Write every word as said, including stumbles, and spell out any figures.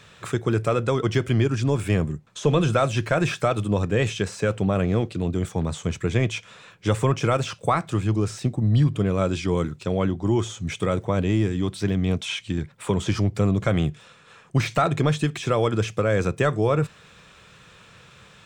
que foi coletada até o dia primeiro de novembro. Somando os dados de cada estado do Nordeste, exceto o Maranhão, que não deu informações pra gente, já foram tiradas quatro vírgula cinco mil toneladas de óleo, que é um óleo grosso misturado com areia e outros elementos que foram se juntando no caminho. O estado que mais teve que tirar óleo das praias até agora